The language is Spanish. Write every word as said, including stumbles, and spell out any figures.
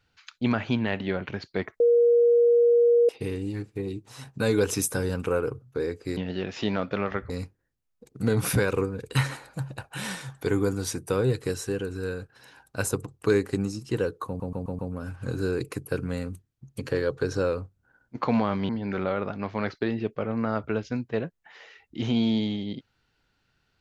imaginario al respecto. Ok, ok. Da igual si está bien raro. Puede Y que ayer sí, no te lo recomiendo. eh, me enferme. Pero cuando sé todavía qué hacer, o sea, hasta pu- puede que ni siquiera coma, coma, coma. O sea, qué tal me, me caiga pesado. Como a mí, viendo la verdad, no fue una experiencia para nada placentera. Y,